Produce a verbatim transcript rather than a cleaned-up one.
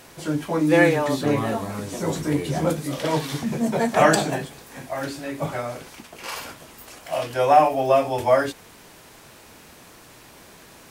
twenty Very years elevated. Arsenic, arsenic, uh, uh, the allowable level of arsenic